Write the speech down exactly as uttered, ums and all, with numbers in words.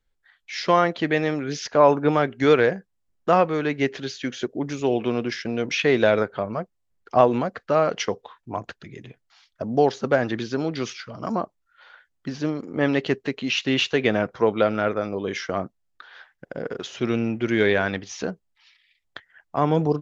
Şu anki benim risk algıma göre daha böyle getirisi yüksek, ucuz olduğunu düşündüğüm şeylerde kalmak, almak daha çok mantıklı geliyor. Ya borsa bence bizim ucuz şu an ama bizim memleketteki işleyişte genel problemlerden dolayı şu an e, süründürüyor yani bizi. Ama